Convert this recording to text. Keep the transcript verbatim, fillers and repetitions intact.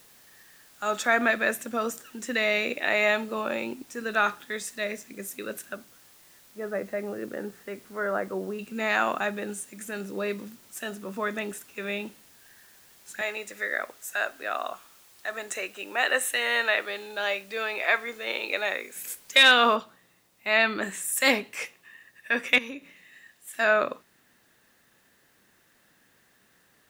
I'll try my best to post them today. I am going to the doctor's today so I can see what's up. Because I technically have been sick for like a week now. I've been sick since way be since before Thanksgiving. So I need to figure out what's up, y'all. I've been taking medicine. I've been like doing everything. And I still am sick. Okay? So